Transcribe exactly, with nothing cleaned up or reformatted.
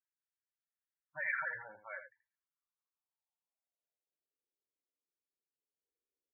はいはいはいはい。